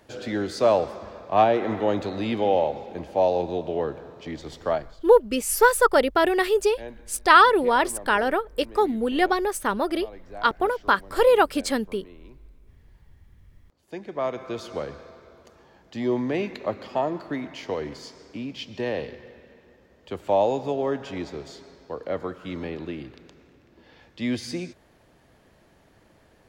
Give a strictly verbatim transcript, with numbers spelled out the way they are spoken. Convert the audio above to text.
To yourself, I am going to leave all and follow the Lord Jesus Christ. मु विश्वास करि पारु नाही जे star wars कालर एक मूल्यवान सामग्री आपण पाखरे रखिछंती. Think about it this way. Do you make a concrete choice each day to follow the Lord Jesus wherever he may lead? Do you seek